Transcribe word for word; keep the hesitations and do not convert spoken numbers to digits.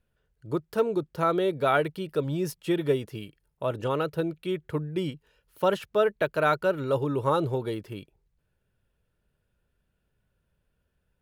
गुत्थम-गुत्था में गार्ड की कमीज़ चिर गई थी, और जोनाथन की ठुड्डी, फ़र्श पर टकराकर लहूलुहान हो गई थी.